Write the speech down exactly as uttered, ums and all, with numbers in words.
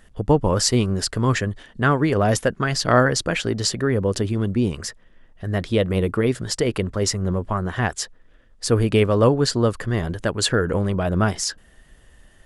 Opopo, seeing this commotion, now realized that mice are especially disagreeable to human beings, and that he had made a grave mistake in placing them upon the hats, so he gave a low whistle of command that was heard only by the mice.